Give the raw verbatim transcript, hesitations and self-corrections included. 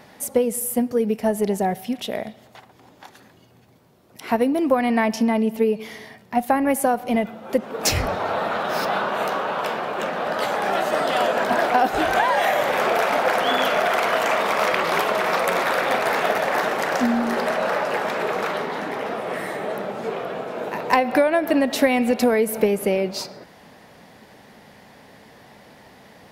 space simply because it is our future. Having been born in nineteen ninety-three, I find myself in a... The I've grown up in the transitory space age.